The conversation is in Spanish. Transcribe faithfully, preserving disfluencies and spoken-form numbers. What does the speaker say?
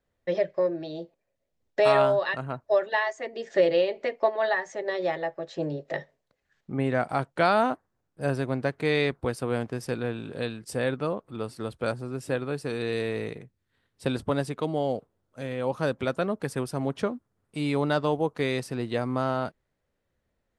ayer comí, pero Ah, a lo ajá. mejor la hacen diferente, ¿cómo la hacen allá la cochinita? Mira, acá haz de cuenta que pues obviamente es el, el- el cerdo, los, los pedazos de cerdo y se, se les pone así como eh, hoja de plátano que se usa mucho y un adobo que se le llama